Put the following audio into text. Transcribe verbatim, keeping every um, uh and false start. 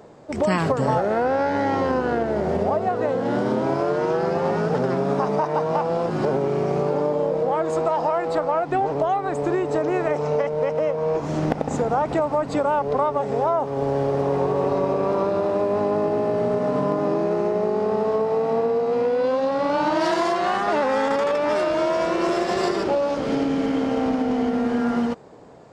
Olha, velho. O Alisson da Hornet agora deu um pau na street ali, velho. Será que eu vou tirar a prova real?